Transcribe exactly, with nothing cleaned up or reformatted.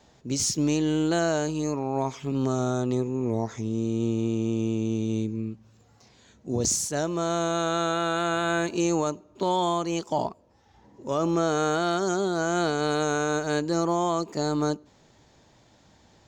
Bismillahirrahmanirrahim. Was-samaa'i wat-tariq. Wa ma adraka mat